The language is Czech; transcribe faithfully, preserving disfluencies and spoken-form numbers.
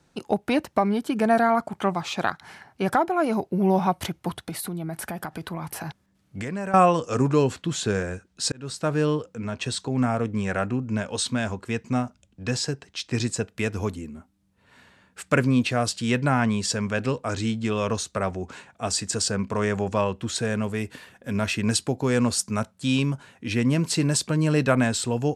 I opět paměti generála Kutlwaschera. Jaká byla jeho úloha při podpisu německé kapitulace? Generál Rudolf Tusse se dostavil na Českou národní radu dne osmého května deset čtyřicet pět hodin. V první části jednání jsem vedl a řídil rozpravu a sice jsem projevoval Tussénovi naši nespokojenost nad tím, že Němci nesplnili dané slovo